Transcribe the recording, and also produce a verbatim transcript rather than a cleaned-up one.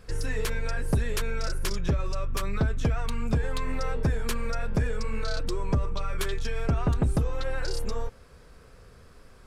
Сильно, сильно стучала по ночам. Дымно, дымно, дымно, думал по вечерам.